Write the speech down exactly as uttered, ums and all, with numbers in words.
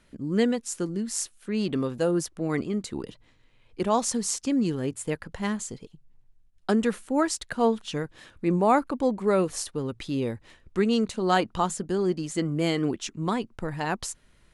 limits the loose freedom of those born into it. It also stimulates their capacity. Under forced culture, remarkable growths will appear, bringing to light possibilities in men which might, perhaps,